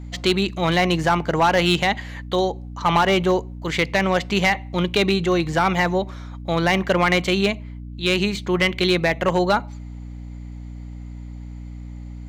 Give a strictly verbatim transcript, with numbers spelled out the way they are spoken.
University भी online exam करवा रही है, तो हमारे जो कुरुक्षेत्र यूनिवर्सिटी है उनके भी जो एग्ज़ाम है वो ऑनलाइन करवाने चाहिए। यही स्टूडेंट के लिए बेटर होगा।